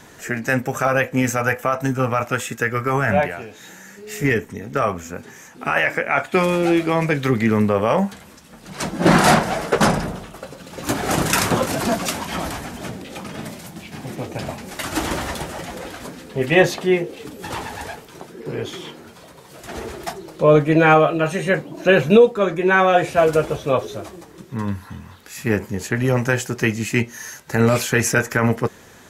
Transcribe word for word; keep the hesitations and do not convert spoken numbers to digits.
Czyli ten pucharek nie jest adekwatny do wartości tego gołębia. Tak jest. Świetnie, dobrze. A, jak, a który gołąbek drugi lądował? Niebieski. To jest oryginał, znaczy się, to jest wnuk oryginała Ryszarda Tosnowca. Mm, świetnie, czyli on też tutaj dzisiaj ten lot sześćset mu pod...